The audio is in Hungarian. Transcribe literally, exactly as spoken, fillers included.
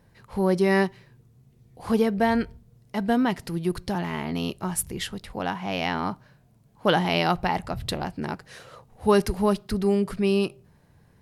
hogy, hogy ebben, ebben meg tudjuk találni azt is, hogy hol a helye a, hol a helye a párkapcsolatnak. Hol, hogy tudunk mi